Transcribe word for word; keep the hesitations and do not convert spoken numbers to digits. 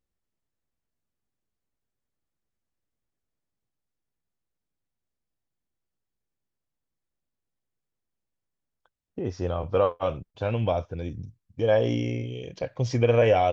Sì, sì, no, però cioè, non vattene, direi, cioè, considererei